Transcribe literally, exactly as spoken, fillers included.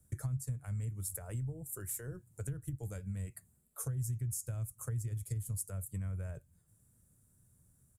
the content I made was valuable for sure, but there are people that make crazy good stuff, crazy educational stuff, you know, that